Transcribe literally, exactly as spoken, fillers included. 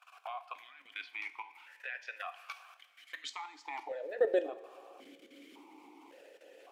off the line with this vehicle, that's enough. From a styling standpoint, I've never been the